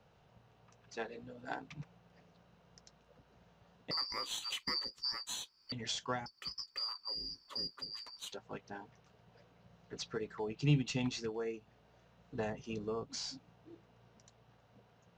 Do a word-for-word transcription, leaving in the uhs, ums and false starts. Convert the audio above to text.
I didn't know that. And your scrap. Stuff like that. It's pretty cool. You can even change the way that he looks.